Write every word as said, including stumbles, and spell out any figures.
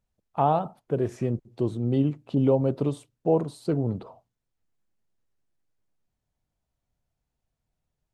a trescientos mil kilómetros por segundo.